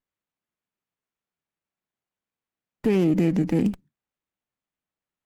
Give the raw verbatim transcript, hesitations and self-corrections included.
对对对对。